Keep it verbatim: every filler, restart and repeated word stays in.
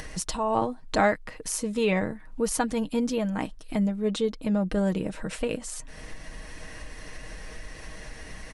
was tall, dark, severe, with something Indian-like in the rigid immobility of her face.